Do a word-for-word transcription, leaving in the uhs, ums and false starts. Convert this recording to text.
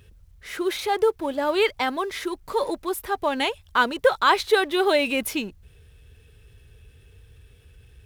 সুস্বাদু পোলাও-এর এমন সূক্ষ্ম উপস্থাপনায় আমি তো আশ্চর্য হয়ে গেছি!